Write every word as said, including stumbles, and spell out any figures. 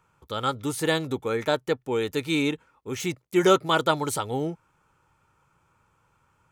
जेवतना दुसऱ्यांक धुकळटात तें पळयतकीर अशी तिडक मारता म्हूण सांगूं.